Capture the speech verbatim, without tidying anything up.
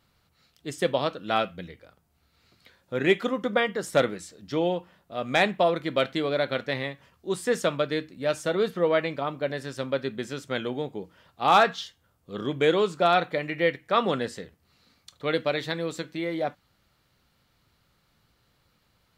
इससे बहुत लाभ मिलेगा। रिक्रूटमेंट सर्विस, जो मैन पावर की भर्ती वगैरह करते हैं उससे संबंधित या सर्विस प्रोवाइडिंग काम करने से संबंधित बिजनेसमैन लोगों को आज बेरोजगार कैंडिडेट कम होने से थोड़ी परेशानी हो सकती है या